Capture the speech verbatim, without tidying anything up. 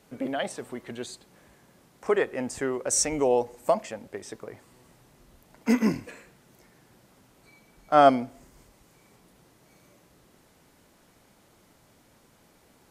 It'd be nice if we could just put it into a single function, basically. um,